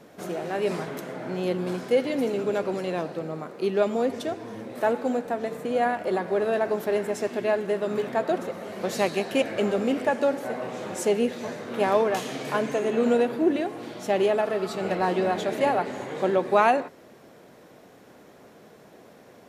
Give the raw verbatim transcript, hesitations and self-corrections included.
Sí, a nadie más, ni el Ministerio ni ninguna comunidad autónoma. Y lo hemos hecho tal como establecía el acuerdo de la Conferencia Sectorial de dos mil catorce. O sea que es que en dos mil catorce se dijo que ahora, antes del uno de julio, se haría la revisión de las ayudas asociadas, con lo cual